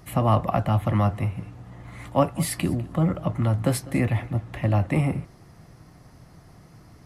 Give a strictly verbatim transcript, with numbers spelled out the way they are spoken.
सवाब अता फरमाते हैं और इसके ऊपर अपना दस्ते रहमत फैलाते हैं।